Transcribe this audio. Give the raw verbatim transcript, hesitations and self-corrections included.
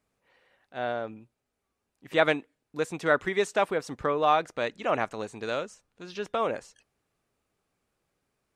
Um, if you haven't listened to our previous stuff, we have some prologues, but you don't have to listen to those. This is just bonus.